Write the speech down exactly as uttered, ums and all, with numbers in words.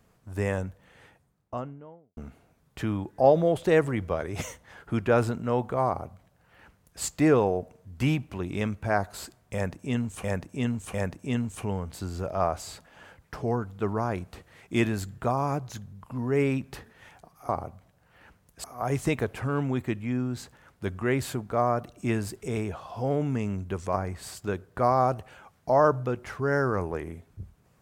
then unknown to almost everybody who doesn't know God, still deeply impacts and inf- and inf- and influences us toward the right. It is God's great God. I think a term we could use, the grace of God, is a homing device that God arbitrarily